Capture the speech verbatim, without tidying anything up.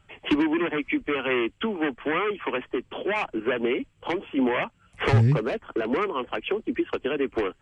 Si vous voulez récupérer tous vos points, il faut rester trois années, trente-six mois, sans oui. commettre la moindre infraction qui puisse retirer des points.